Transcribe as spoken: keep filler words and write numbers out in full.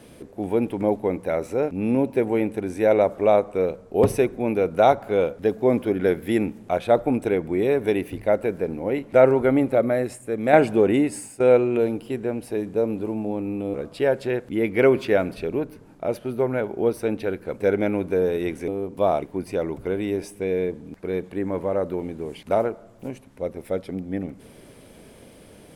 Cuvântul meu contează, nu te voi întârzia la plată o secundă dacă deconturile vin așa cum trebuie, verificate de noi, dar rugămintea mea este, mi-aș dori să-l închidem, să-i dăm drumul în ceea ce e greu ce am cerut. A spus, domnule, o să încercăm. Termenul de execuție lucrării este spre primăvara două mii douăzeci, dar, nu știu, poate facem minuni.